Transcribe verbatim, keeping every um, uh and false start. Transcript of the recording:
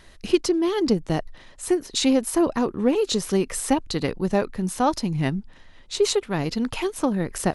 He demanded that, since she had so outrageously accepted it without consulting him, she should write and cancel her acceptance.